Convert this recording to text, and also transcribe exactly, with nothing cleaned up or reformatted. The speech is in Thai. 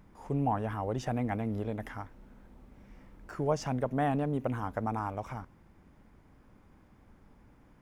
คุณหมออย่าหาว่าดิฉันอย่างนั้นอย่างนี้เลยนะคะคือว่าฉันกับแม่เนี่ยมีปัญหากันมานานแล้วค่ะ